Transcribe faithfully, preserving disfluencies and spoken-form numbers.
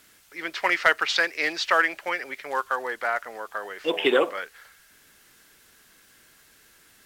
even twenty-five percent in starting point, and we can work our way back and work our way forward. Okay, dope. But